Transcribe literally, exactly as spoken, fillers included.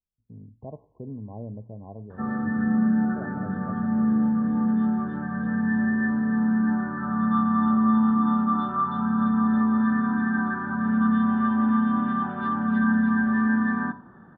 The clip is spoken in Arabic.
مم. تعرف فيلم معين مثلا عربي او انجليزي حتى لو ما سمعتش عنه؟